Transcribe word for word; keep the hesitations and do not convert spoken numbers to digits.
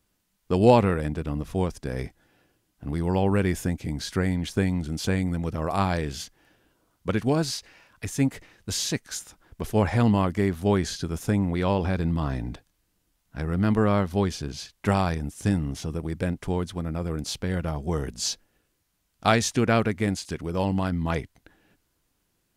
The water ended on the fourth day, and we were already thinking strange things and saying them with our eyes. But it was, I think, the sixth before Helmar gave voice to the thing we all had in mind. I remember our voices, dry and thin so that we bent towards one another and spared our words. I stood out against it with all my might.